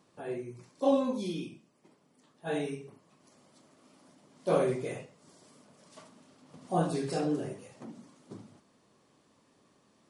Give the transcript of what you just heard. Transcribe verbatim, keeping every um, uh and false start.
係公義，係對嘅，按照真理嘅。